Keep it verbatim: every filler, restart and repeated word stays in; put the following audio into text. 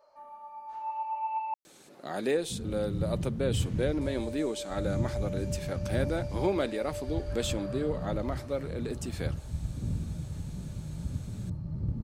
علاش الأطباء الشبان ما يمضيوش على محضر الاتفاق هذا؟ هما اللي رفضوا باش يمضيوا على محضر الاتفاق.